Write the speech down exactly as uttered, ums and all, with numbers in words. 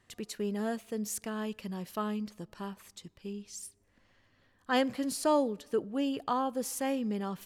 Between earth and sky can I find the path to peace. I am consoled that we are the same in our